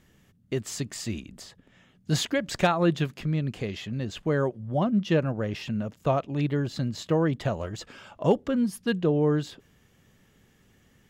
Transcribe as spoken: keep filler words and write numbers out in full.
it succeeds. The Scripps College of Communication is where one generation of thought leaders and storytellers opens the doors